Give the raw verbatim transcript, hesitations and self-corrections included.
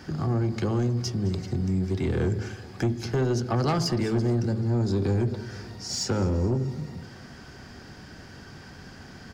are going to make a new video because our last video was made eleven hours ago, so